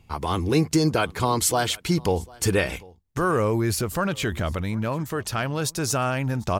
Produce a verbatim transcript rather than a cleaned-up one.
Hop on linkedin.com slash people today. Burrow is a furniture company known for timeless design and thoughtful